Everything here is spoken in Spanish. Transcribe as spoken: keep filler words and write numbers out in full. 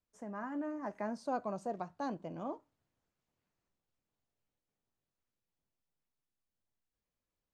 semanas alcanzo a conocer bastante, ¿no?